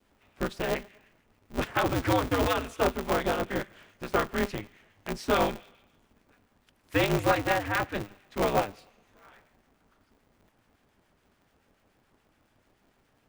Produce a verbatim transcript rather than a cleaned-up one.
per se. But I was going through a lot of stuff before I got up here to start preaching. And so, things like that happen to our lives.